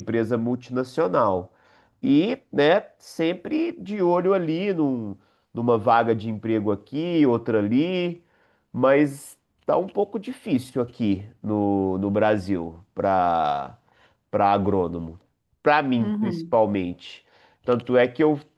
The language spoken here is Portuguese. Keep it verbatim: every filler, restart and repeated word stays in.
empresa multinacional. E, né, sempre de olho ali num, numa vaga de emprego aqui, outra ali, mas tá um pouco difícil aqui no, no Brasil para para agrônomo, para mim Uhum. principalmente. Tanto é que eu